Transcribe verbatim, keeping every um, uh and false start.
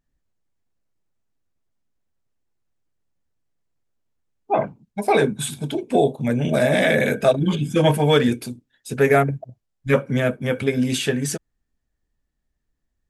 Ah, eu falei, eu escuto um pouco, mas não é. Tá longe de ser meu favorito. Você pegar minha, minha, minha playlist ali, você